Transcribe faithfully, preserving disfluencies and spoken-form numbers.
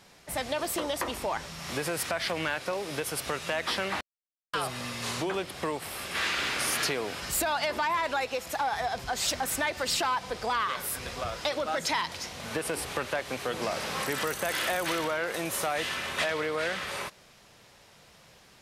I've never seen this before. This is special metal. This is protection. This is bulletproof steel. So if I had like if a, a, a sniper shot the glass, yes, the glass. it would glass. protect. This is protecting for glass. We protect everywhere inside, everywhere.